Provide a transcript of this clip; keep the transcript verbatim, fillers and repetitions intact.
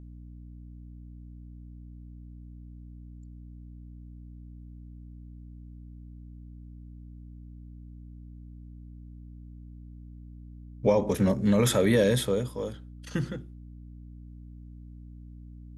Wow, pues no, no lo sabía eso, eh, joder.